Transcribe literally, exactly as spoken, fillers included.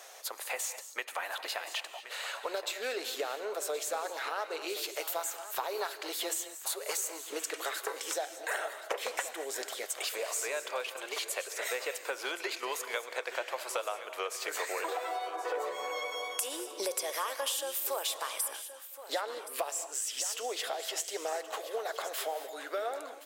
Zum Fest mit weihnachtlicher Einstimmung. Und natürlich, Jan, was soll ich sagen, habe ich etwas Weihnachtliches zu essen mitgebracht in dieser äh, Keksdose, die jetzt... Ich wäre auch sehr enttäuscht, wenn du nichts hättest. Dann wäre ich jetzt persönlich losgegangen und hätte Kartoffelsalat mit Würstchen geholt. Die literarische Vorspeise. Jan, was siehst du? Ich reiche es dir mal Corona-konform rüber.